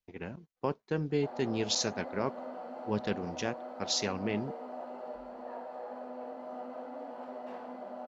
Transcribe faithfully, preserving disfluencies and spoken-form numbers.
El negre pot també tenyir-se de groc o ataronjat parcialment.